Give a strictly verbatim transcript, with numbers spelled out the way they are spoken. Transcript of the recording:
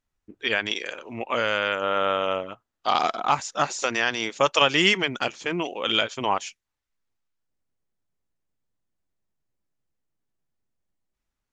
يعني م- آه، أحسن أحسن يعني فترة ليه من ألفين ل ألفين وعشرة.